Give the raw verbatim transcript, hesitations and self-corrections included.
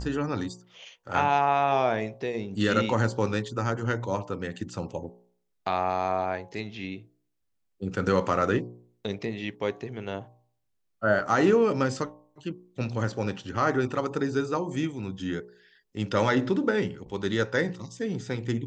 ser jornalista. Né? Ah, E era entendi. correspondente da Rádio Record também, aqui de São Paulo. Ah, entendi. Entendeu a parada aí? Entendi, pode terminar. É, aí eu, mas só que como correspondente de rádio, eu entrava três vezes ao vivo no dia. Então aí tudo bem, eu poderia até entrar sem, sem ter ido